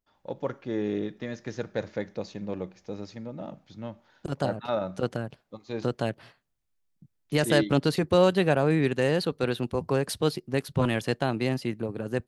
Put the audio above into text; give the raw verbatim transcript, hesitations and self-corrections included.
O porque tienes que ser perfecto haciendo lo que estás haciendo. No, pues no, para Total, nada. total, Entonces, total. Y hasta de sí, pronto sí puedo llegar a vivir de eso, pero es un poco de, exposi- de exponerse también. Si logras de